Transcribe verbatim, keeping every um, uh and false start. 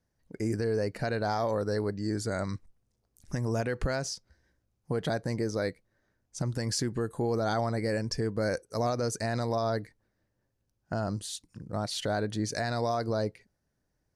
Either they cut it out or they would use um like letterpress, which I think is like something super cool that I want to get into. But a lot of those analog, um, not strategies, analog like